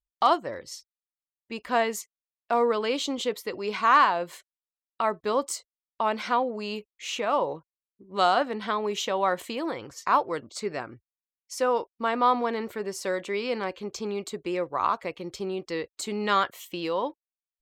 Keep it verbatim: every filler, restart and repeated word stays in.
others, because our relationships that we have are built on how we show love and how we show our feelings outward to them. So my mom went in for the surgery, and I continued to be a rock. I continued to, to not feel